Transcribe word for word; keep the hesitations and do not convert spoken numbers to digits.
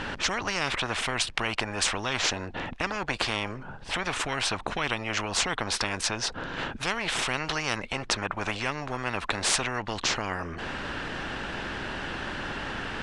Shortly after the first break in this relation, Emma became, through the force of quite unusual circumstances, very friendly and intimate with a young woman of considerable charm.